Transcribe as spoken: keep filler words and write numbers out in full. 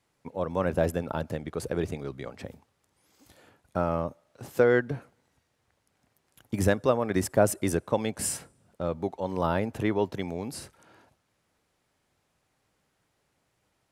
or monetize the ad time because everything will be on chain. Uh, third example I want to discuss is a comics uh, book online, Three World, Three Moons.